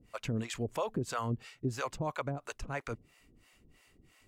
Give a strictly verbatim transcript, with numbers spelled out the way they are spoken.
attorneys will focus on is they'll talk about the type of